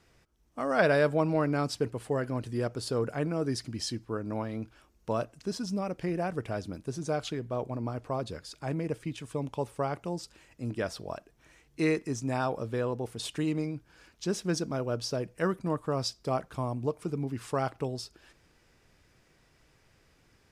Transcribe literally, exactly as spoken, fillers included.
All right, I have one more announcement before I go into the episode. I know these can be super annoying, but this is not a paid advertisement. This is actually about one of my projects. I made a feature film called Fractals, and guess what? It is now available for streaming. Just visit my website, eric norcross dot com. Look for the movie Fractals.